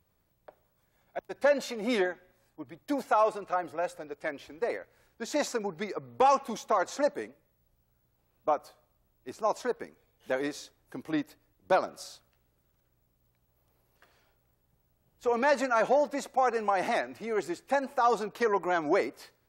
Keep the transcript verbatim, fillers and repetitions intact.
And the tension here would be two thousand times less than the tension there. The system would be about to start slipping, but it's not slipping. There is complete balance. So imagine I hold this part in my hand. Here is this ten thousand kilogram weight.